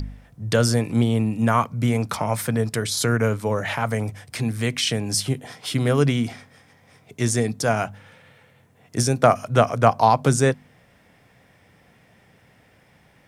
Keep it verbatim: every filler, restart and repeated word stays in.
doesn't mean not being confident or assertive or having convictions. Humility isn't uh, isn't the, the the opposite.